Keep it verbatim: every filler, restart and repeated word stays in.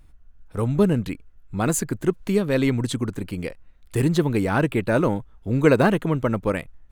ரொம்ப நன்றி, மனசுக்கு திருப்தியா வேலைய முடிச்சு குடுத்திருக்கீங்க. தெரிஞ்சவங்க யாரு கேட்டாலும் உங்கள தான் ரெகமண்ட் பண்ணப் போறேன்.